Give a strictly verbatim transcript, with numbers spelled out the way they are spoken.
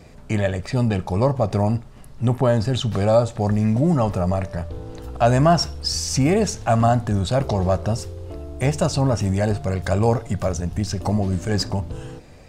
y la elección del color patrón no pueden ser superadas por ninguna otra marca. Además, si eres amante de usar corbatas, estas son las ideales para el calor y para sentirse cómodo y fresco,